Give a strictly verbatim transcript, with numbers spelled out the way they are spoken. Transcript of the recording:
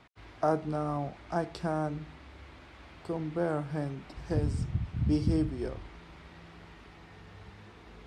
And now I can comprehend his behavior.